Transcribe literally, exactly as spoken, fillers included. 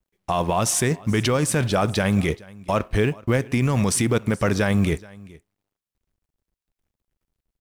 आवाज से बिजॉय सर जाग जाएंगे और फिर वह तीनों मुसीबत में पड़ जाएंगे।